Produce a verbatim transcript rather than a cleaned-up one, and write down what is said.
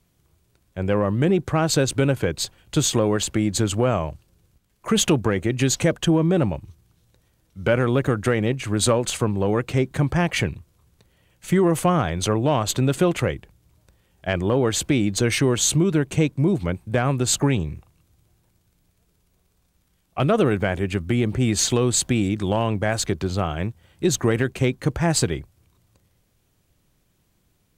And there are many process benefits to slower speeds as well. Crystal breakage is kept to a minimum. Better liquor drainage results from lower cake compaction. Fewer fines are lost in the filtrate. And lower speeds assure smoother cake movement down the screen. Another advantage of B M P's slow speed, long basket design is greater cake capacity.